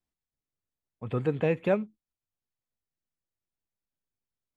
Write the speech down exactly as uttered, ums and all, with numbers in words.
وانت قلت انتهت كام؟